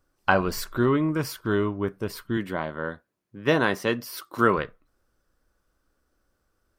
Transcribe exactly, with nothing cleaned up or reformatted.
I was screwing the screw with the screwdriver. Then I said, screw it.